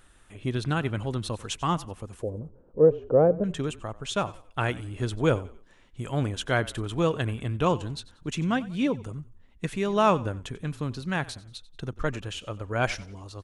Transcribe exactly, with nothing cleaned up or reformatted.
He does not even hold himself responsible for the former, or ascribe them to his proper self, that is his will. He only ascribes to his will any indulgence which he might yield them if he allowed them to influence his maxims to the prejudice of the rational laws of